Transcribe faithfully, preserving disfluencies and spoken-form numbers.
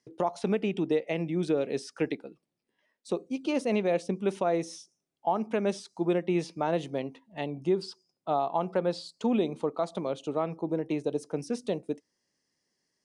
proximity to the end user is critical. So E K S Anywhere simplifies on-premise Kubernetes management and gives uh, on-premise tooling for customers to run Kubernetes that is consistent with